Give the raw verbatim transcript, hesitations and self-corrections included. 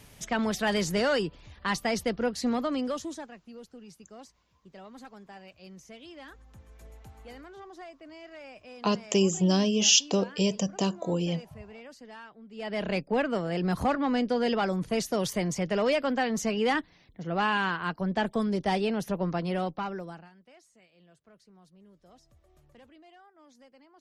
Muestra desde hoy hasta este próximo domingo sus atractivos turísticos y te lo vamos a contar enseguida. Y además nos vamos a detener en... А ты знаешь, что это такое? El de febrero será un día de recuerdo del mejor momento del baloncesto ostense. Te lo voy a contar enseguida. Nos lo va a contar con detalle nuestro compañero Pablo Barrantes en los próximos minutos. Pero primero nos detenemos...